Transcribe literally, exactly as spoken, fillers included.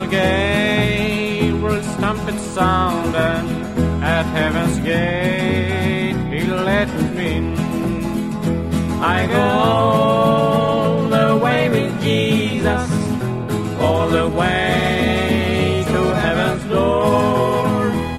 Gabriel's trumpet sounded at heaven's gate, he let me in. I go all the way with Jesus, all the way